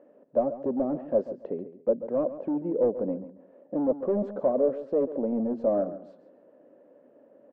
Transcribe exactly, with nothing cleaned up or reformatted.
Doc did not hesitate, but dropped through the opening, and the prince caught her safely in his arms.